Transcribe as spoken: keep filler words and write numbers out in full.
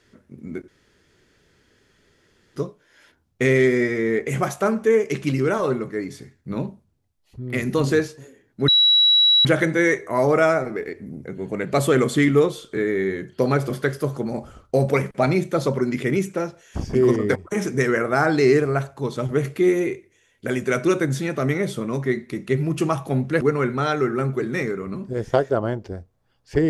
de- eh, es bastante equilibrado en lo que dice, ¿no? Ujú. Entonces, mucha gente ahora, eh, con el paso de los siglos, eh, toma estos textos como o por hispanistas o por indigenistas, y cuando te Sí, puedes de verdad leer las cosas, ves que la literatura te enseña también eso, ¿no? Que, que, que es mucho más complejo, el bueno, el malo, el blanco, el negro, ¿no? exactamente. Sí,